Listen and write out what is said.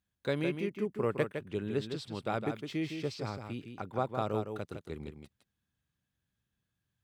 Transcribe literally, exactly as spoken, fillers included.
Committee to protect Journalists مُطٲبِق چھِ شےٚ صحافی اغوا کارو قتل کٔرمٕتۍ۔